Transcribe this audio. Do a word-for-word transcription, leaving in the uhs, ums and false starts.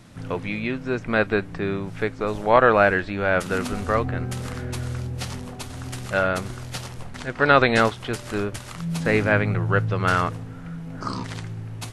Hope you use this method to fix those water ladders you have that have been broken. Um, if for nothing else, just to save having to rip them out.